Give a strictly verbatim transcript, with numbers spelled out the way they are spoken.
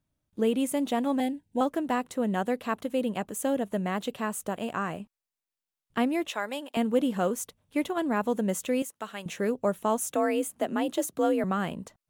Ladies and gentlemen, welcome back to another captivating episode of the Magicast dot A I. I'm your charming and witty host, here to unravel the mysteries behind true or false stories that might just blow your mind.